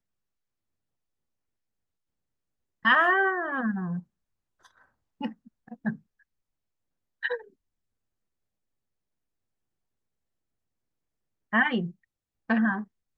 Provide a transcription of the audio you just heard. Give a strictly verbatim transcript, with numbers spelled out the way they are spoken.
Ah, ay, ajá.